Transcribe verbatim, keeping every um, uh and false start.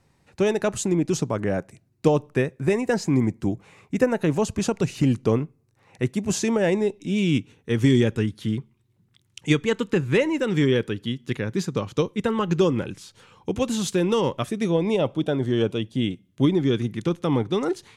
Τώρα είναι κάπου στην ημιτού στο Παγκράτη. Τότε δεν ήταν στην ημιτού, ήταν ακριβώς πίσω από το Hilton, εκεί που σήμερα είναι η βιοιατρική, η οποία τότε δεν ήταν βιοιατρική, και κρατήστε το αυτό, ήταν McDonald's. Οπότε στο στενό, αυτή τη γωνία που ήταν η βιοιατρική, που είναι η βιοιατρική και τότε ήταν McDonald's,